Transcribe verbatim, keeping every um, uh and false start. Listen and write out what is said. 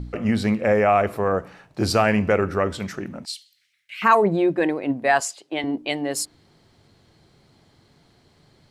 using A I for designing better drugs and treatments. How are you going to invest in, in this